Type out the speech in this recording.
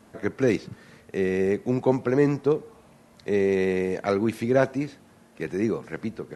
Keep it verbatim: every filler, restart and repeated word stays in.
Marketplace, eh, un complemento eh, al wifi gratis, que te digo, repito, que